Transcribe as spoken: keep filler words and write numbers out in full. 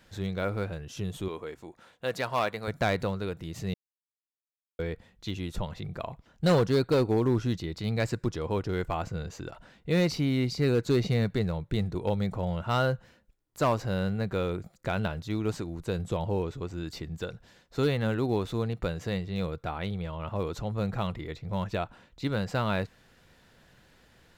所以应该会很迅速的恢复。那这样的话一定会带动这个迪士尼会继续创新高。那我觉得各国陆续解禁应该是不久后就会发生的事啊，因为其实这个最新的变种病毒 Omicron 它造成那个感染几乎都是无症状或者说是轻症，所以呢，如果说你本身已经有打疫苗，然后有充分抗体的情况下，基本上来